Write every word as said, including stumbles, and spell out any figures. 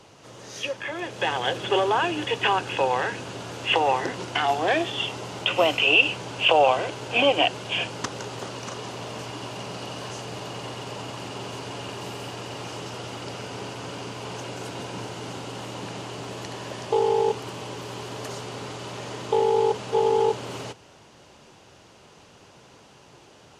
Your current balance will allow you to talk for four hours, twenty-four minutes.